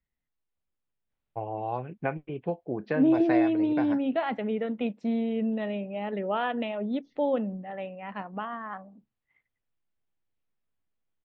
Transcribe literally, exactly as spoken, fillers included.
อ๋อแล้วมีพวกกูเจิ้งมีมีมาแซมอะไรอมีย่างงี้ป่ะฮะมีก็อาจจะมีดนตรีจีนอะไรอย่างเงี้ยหรือว่าแนวญี่ปุ่นอะไรอย่างเงี้ยค่ะบ้าง